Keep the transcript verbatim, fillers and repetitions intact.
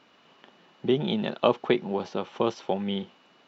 being in an earthquake was A first for me